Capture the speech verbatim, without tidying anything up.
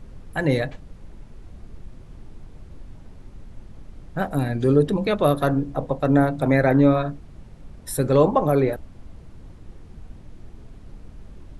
aneh ya. Heeh, dulu itu mungkin apa kan apa karena kameranya segelombang kali ya.